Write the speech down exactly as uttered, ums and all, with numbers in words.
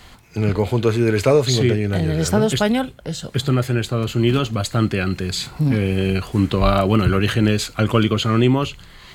En el conjunto así del Estado, cincuenta y un sí, años. En el ya, Estado ¿no? español, eso. Esto nace en Estados Unidos bastante antes, mm. eh, junto a, bueno, el origen es Alcohólicos Anónimos,